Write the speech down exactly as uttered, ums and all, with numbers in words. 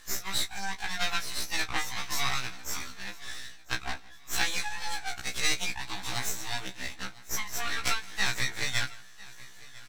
その思考を友達してる感覚はあるんですよね。なんか、最悪の目的でいいことを話すぞみたいな、そ, そういう感じでは全然や